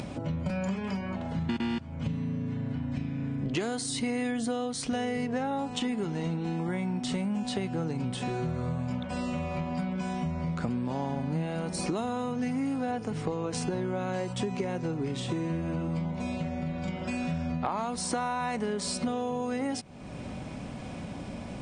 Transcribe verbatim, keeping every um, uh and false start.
Just hear those sleigh bells jiggling, ring ting tiggling too. Come on, it's lovely weather for a sleigh ride together with you. Outside the snow is